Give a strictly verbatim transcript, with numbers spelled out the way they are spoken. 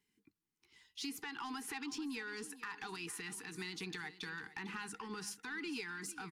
She spent almost seventeen years at Oasis as managing director and has almost thirty years of